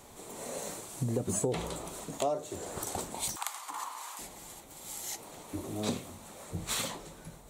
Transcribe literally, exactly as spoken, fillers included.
Для псов. Арчи.